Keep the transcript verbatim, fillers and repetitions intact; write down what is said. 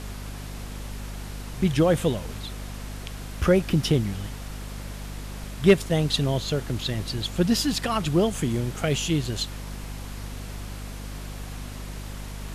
Be joyful always. Pray continually. Give thanks in all circumstances, for this is God's will for you in Christ Jesus.